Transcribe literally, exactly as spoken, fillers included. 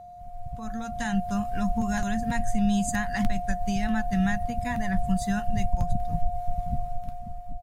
Por lo tanto, los jugadores maximizan la expectativa matemática de la función de costo.